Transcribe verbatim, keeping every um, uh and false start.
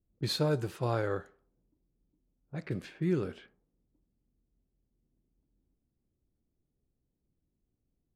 Beside the fire, I can feel it.